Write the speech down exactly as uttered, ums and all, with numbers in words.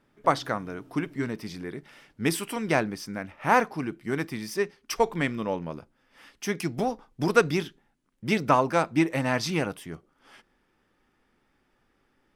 başkanları, kulüp yöneticileri, Mesut'un gelmesinden her kulüp yöneticisi çok memnun olmalı. Çünkü bu burada bir bir dalga, bir enerji yaratıyor.